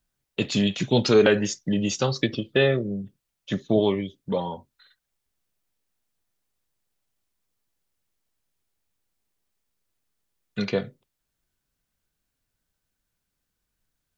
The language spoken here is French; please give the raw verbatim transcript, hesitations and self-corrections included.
Et tu, tu comptes la, dis- les distances que tu fais ou tu cours juste, bon, ok.